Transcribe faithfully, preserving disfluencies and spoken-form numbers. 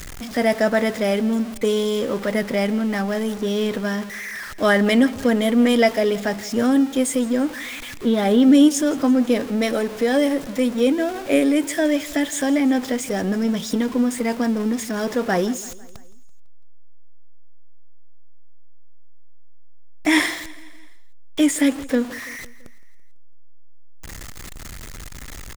estar acá para traerme un té o para traerme un agua de hierba, o al menos ponerme la calefacción, qué sé yo. Y ahí me hizo como que me golpeó de, de lleno el hecho de estar sola en otra ciudad. No me imagino cómo será cuando uno se va a otro país. Exacto.